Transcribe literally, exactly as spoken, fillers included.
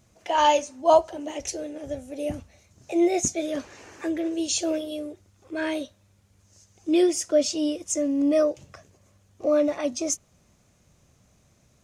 Guys, welcome back to another video. In this video, I'm going to be showing you my new squishy. It's a milk one. I just